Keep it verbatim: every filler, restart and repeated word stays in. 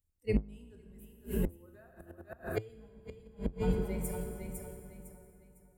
tremenda do Mesquita, veio uma vivência, uma vivência, uma vivência.